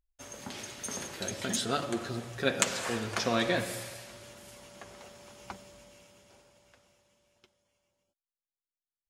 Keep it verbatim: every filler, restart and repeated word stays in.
Okay, thanks for that. We'll connect that to screen and try again.